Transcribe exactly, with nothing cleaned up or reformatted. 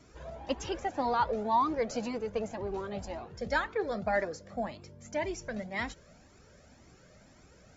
It takes us a lot longer to do the things that we want to do. To Doctor Lombardo's point, studies from the National